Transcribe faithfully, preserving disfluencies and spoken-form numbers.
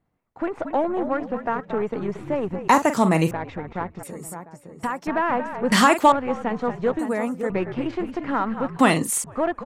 Quince only works with factories that use safe and ethical manufacturing practices. Pack your bags with high-quality essentials you'll be wearing for vacations to come with Quince. Go to